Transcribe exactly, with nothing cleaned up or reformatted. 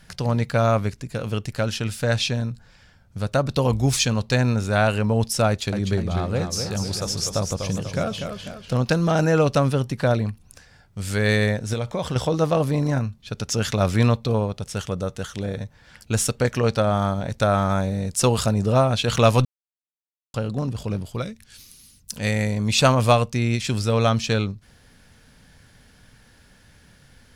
אלקטרוניקה וורטיקל של פאשן, ואתה בתור הגוף שנותן, זה היה remote site של eBay בארץ, שמבוסס על סטארט-אפ שנרכש, אתה נותן מענה לאותם ורטיקלים. וזה לקוח לכל דבר ועניין, שאתה צריך להבין אותו, אתה צריך לדעת איך לספק לו את הצורך הנדרש, איך לעבוד בארגון וכו' וכו'. משם עברתי, שוב, זה עולם של